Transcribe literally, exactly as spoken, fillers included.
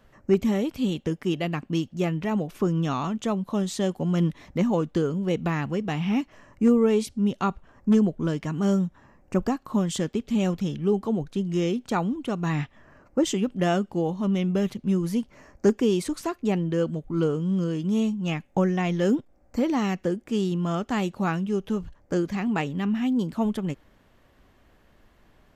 Vì thế thì Tự Kỳ đã đặc biệt dành ra một phần nhỏ trong concert của mình để hồi tưởng về bà với bài hát You Raise Me Up như một lời cảm ơn. Trong các concert tiếp theo thì luôn có một chiếc ghế trống cho bà. Với sự giúp đỡ của Hummingbird Music, Tự Kỳ xuất sắc giành được một lượng người nghe nhạc online lớn. Thế là Tự Kỳ mở tài khoản YouTube từ tháng bảy năm hai nghìn không trăm lẻ